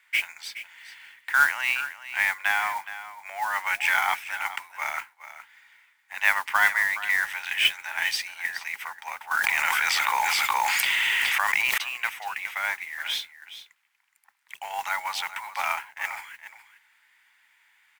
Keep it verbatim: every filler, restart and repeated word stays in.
Currently, I am now more of a Joff than a Booba, and have a primary care physician that I see yearly for blood work and a physical. From eighteen to forty-five years old, I was a Booba, and